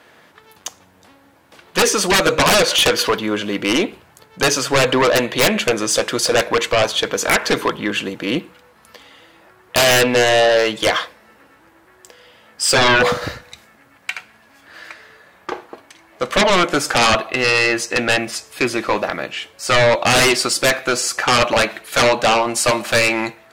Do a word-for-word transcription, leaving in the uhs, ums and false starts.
This is where the BIOS chips would usually be. This is where dual N P N transistor to select which BIOS chip is active would usually be. And uh, yeah. So the problem with this card is immense physical damage. So I suspect this card like fell down something